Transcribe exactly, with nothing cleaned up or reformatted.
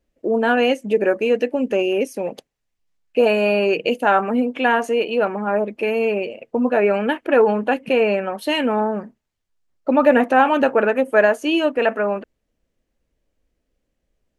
Una vez, yo creo que yo te conté eso, que estábamos en clase y vamos a ver que como que había unas preguntas que, no sé, no, como que no estábamos de acuerdo que fuera así o que la pregunta